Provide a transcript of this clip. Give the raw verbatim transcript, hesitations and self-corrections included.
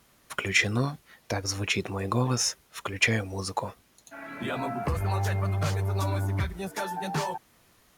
Включено. Так звучит мой голос. Включаю музыку. Я могу просто молчать, потом но если как мне скажут, нет дров.